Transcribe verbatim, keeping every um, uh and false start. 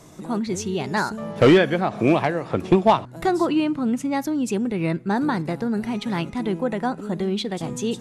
旷世奇言呢。小月别看红了，还是很听话的。看过岳云鹏参加综艺节目的人，满满的都能看出来他对郭德纲和德云社的感激。